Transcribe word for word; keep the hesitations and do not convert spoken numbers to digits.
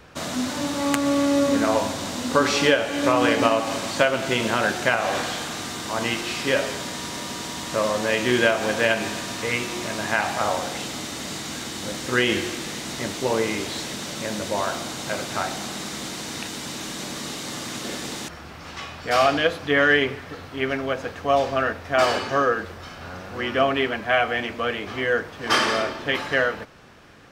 You know, per shift, probably about seventeen hundred cows on each shift. So and they do that within eight and a half hours with three employees in the barn at a time. Yeah, on this dairy, even with a twelve hundred cow herd, we don't even have anybody here to uh, take care of the